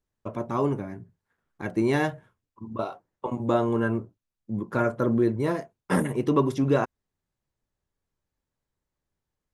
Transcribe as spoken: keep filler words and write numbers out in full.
berapa tahun kan. Artinya pemba- pembangunan karakter build-nya itu bagus juga.